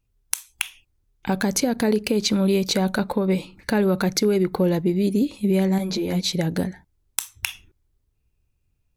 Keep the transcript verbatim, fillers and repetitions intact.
Akati akaliko ekimuli ekya kakobe kali wakati w'ebikoola bibiri ebya langi eya kiragala.